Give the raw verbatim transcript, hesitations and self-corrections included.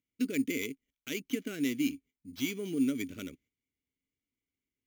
ఎందుకంటే ఐక్యత అనేది జీవం ఉన్న విధానం.